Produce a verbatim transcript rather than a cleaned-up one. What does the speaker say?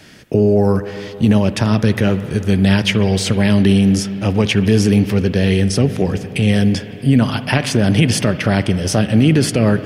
or, you know, a topic of the natural surroundings of what you're visiting for the day and so forth. And, you know, actually I need to start tracking this. I, I need to start